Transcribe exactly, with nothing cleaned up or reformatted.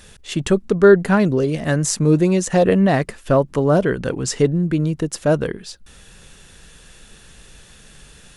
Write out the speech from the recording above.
She took the bird kindly, and smoothing his head and neck, felt the letter that was hidden beneath its feathers.